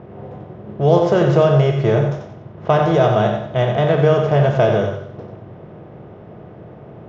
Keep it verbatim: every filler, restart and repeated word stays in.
Walter John Napier, Fandi Ahmad and Annabel Pennefather.